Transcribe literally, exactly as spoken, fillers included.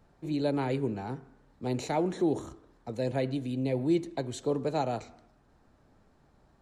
Fi lanhau hwnna, mae'n llawn llwch a byddai'n rhaid i fi newid a gwisgo rhywbeth arall.